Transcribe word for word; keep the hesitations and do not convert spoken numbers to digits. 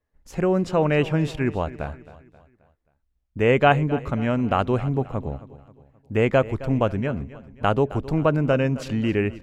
새로운 차원의 현실을 보았다. 내가 행복하면 나도 행복하고 내가 고통받으면 나도 고통받는다는 진리를